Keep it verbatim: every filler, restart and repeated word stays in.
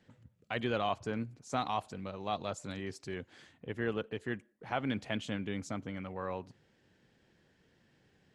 I do that often. It's not often, but a lot less than I used to. If you're if you're have an intention of doing something in the world,